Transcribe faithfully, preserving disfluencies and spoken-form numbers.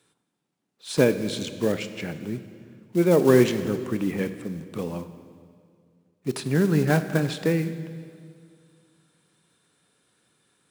said Missus Brush gently, without raising her pretty head from the pillow. "It's nearly half past eight."